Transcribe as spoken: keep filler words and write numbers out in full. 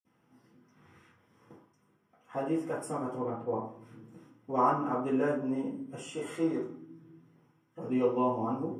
Hadith quatre cent quatre-vingt-trois. وعن عبد الله بن الشخير رضي الله عنه